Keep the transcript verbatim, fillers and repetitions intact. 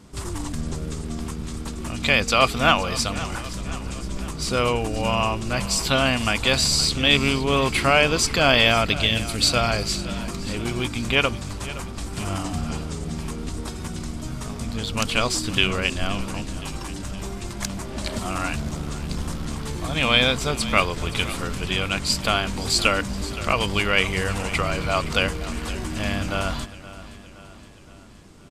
Okay, it's off in that way somewhere. So, um, next time, I guess maybe we'll try this guy out again for size. Maybe we can get him. Uh, I don't think there's much else to do right now. Alright. Well, anyway, that's, that's probably good for a video. Next time we'll start probably right here and we'll drive out there. And, uh...